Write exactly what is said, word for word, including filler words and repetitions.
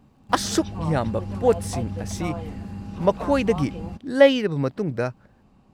ꯑꯁꯨꯛ ꯌꯥꯝꯕ ꯄꯣꯠꯁꯤꯡ ꯑꯁꯤ ꯃꯈꯣꯏꯗꯒꯤ ꯂꯩꯔꯕ ꯃꯇꯨꯡꯗ